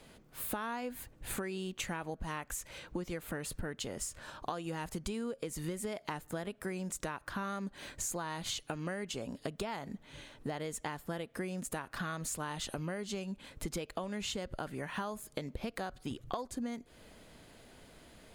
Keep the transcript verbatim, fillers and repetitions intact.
five free travel packs with your first purchase. All you have to do is visit athleticgreens.com slash emerging. Again, that is athleticgreens.com slash emerging to take ownership of your health and pick up the ultimate